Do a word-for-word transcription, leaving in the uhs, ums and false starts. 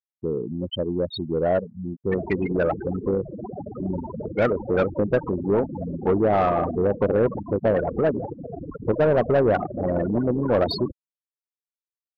que no sabía si llorar ni qué diría la gente. Claro, te das cuenta que yo voy a, voy a correr cerca de la playa. Cerca de la playa, eh, un domingo a las siete